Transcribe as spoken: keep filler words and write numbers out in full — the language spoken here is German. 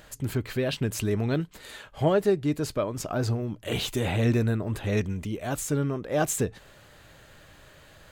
für Querschnittslähmungen. Heute geht es bei uns also um echte Heldinnen und Helden, die Ärztinnen und Ärzte.